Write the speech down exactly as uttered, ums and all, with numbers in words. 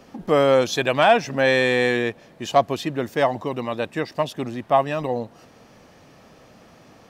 Euh, c'est dommage, mais il sera possible de le faire en cours de mandature. Je pense que nous y parviendrons.